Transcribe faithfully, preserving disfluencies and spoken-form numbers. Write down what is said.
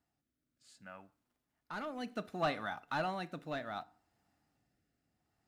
Snow. I don't like the polite route. I don't like the polite route.